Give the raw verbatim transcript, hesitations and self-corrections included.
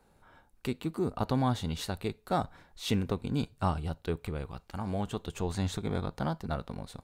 結局後回しにした結果、死ぬ時にああやっとけばよかったな、もうちょっと挑戦しとけばよかったなってなると思うんですよ。